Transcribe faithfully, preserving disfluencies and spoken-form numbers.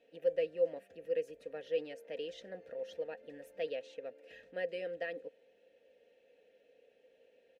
и водоемов и выразить уважение старейшинам прошлого и настоящего. Мы отдаем дань